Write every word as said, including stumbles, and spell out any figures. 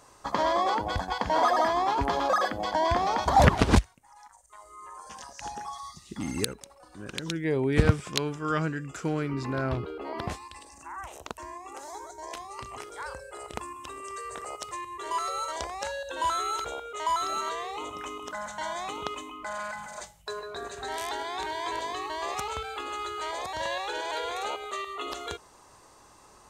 Yep. There we go. We have over a hundred coins now.